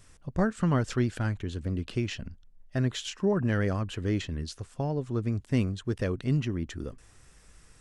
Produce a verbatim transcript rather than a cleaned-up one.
Apart from our three factors of indication, an extraordinary observation is the fall of living things without injury to them.